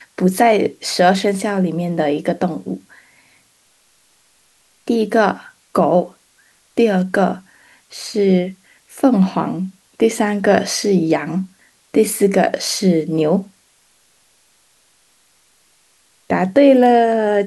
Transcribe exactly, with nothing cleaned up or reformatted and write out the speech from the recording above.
不在十二生肖里面的一个动物。第一个狗，第二个是凤凰，第三个是羊，第四个是牛。答对了。